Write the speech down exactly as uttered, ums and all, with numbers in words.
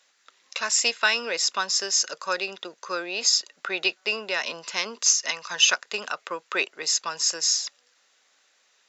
classifying responses according to queries, predicting their intents, and constructing appropriate responses.